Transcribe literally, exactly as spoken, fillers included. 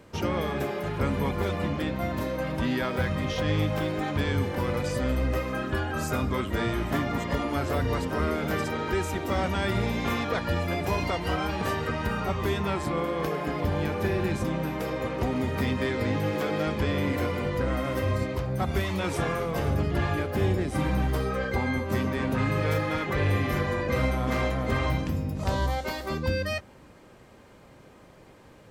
Choro transbordante e alegre enchente no meu coração. São dois veios vivos como as águas claras desse Parnaíba que não volta mais. Apenas olho minha Teresina, como quem delira na beira do cais. Apenas olho minha Teresina, como quem delira na beira do cais.